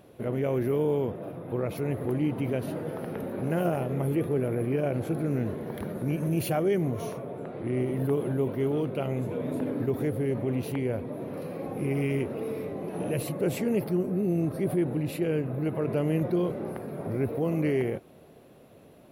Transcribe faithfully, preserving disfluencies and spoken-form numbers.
Ha cambiado yo por razones políticas, nada más lejos de la realidad. Nosotros no, ni, ni sabemos eh, lo, lo que votan los jefes de policía. Eh, la situación es que un jefe de policía de un departamento responde